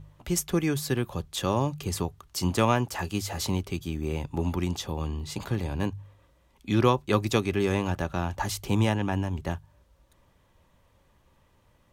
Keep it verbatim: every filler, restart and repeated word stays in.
피스토리우스를 거쳐 계속 진정한 자기 자신이 되기 위해 몸부림쳐온 싱클레어는 유럽 여기저기를 여행하다가 다시 데미안을 만납니다.